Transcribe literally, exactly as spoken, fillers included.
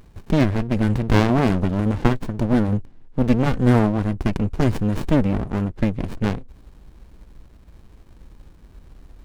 Fear had begun to die away a little in the hearts of the women, who did not know what had taken place in the studio on the previous night.